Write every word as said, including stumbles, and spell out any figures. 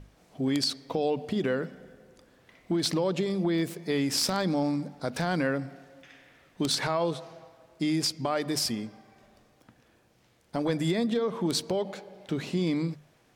who is called Peter, who is lodging with a Simon, a tanner, whose house is by the sea. And when the angel who spoke to him